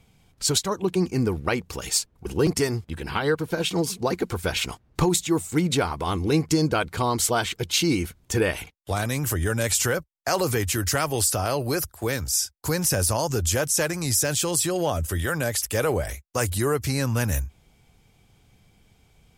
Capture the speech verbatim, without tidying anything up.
So start looking in the right place. With LinkedIn, you can hire professionals like a professional. Post your free job on linkedin dot com slash achieve today. Planning for your next trip? Elevate your travel style with Quince. Quince has all the jet-setting essentials you'll want for your next getaway, like European linen,